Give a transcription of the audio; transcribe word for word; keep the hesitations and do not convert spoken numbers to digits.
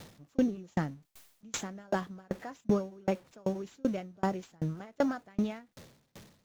Fun Insan. Di sanalah markas Bo Wek Chow Wisu dan barisan mata-matanya.